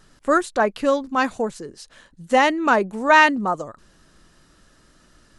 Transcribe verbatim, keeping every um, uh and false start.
First I killed my horses, then my grandmother.